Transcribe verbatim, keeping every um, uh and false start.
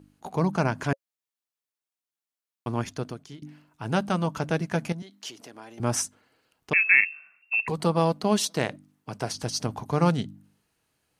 心から感謝。このひととき、あなたの語りかけに聞いてまいります。言葉を通して私たちの心に